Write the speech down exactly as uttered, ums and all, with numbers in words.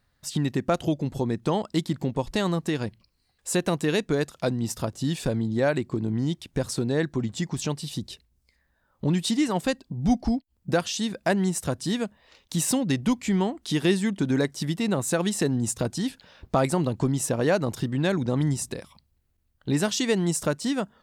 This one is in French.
s'il n'était pas trop compromettant et qu'il comportait un intérêt. Cet intérêt peut être administratif, familial, économique, personnel, politique ou scientifique. On utilise en fait beaucoup d'archives administratives qui sont des documents qui résultent de l'activité d'un service administratif, par exemple d'un commissariat, d'un tribunal ou d'un ministère. Les archives administratives